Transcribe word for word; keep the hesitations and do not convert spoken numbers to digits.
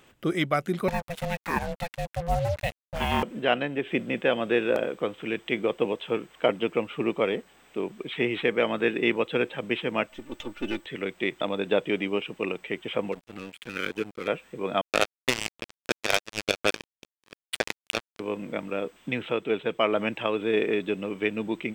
তো এই বাতিল করার পেছনে কারণটা কি একটু বলবেন? জানেন যে সিডনিতে আমাদের কনসুলেটটি গত বছর কার্যক্রম শুরু করে। তো সেই হিসেবে আমাদের এই বছরের ছাব্বিশে মার্চ প্রথম সুযোগ ছিল একটি আমাদের জাতীয় দিবস উপলক্ষে একটি সংবর্ধনা অনুষ্ঠানের আয়োজন করার, এবং আমরা এবং আমরা নিউ সাউথ ওয়েলসের পার্লামেন্ট হাউসে এর জন্য ভেন্যু বুকিং